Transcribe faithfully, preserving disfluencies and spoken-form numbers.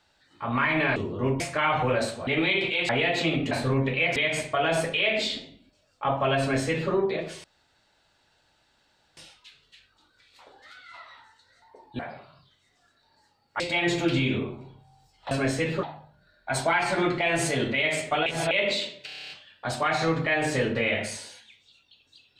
a minus root x का whole square, limit x h into root x x plus h, अब plus में सिर्फ root x, tends to zero, plus में सिर्फ square से root cancel तो x plus h, square से root cancel तो x,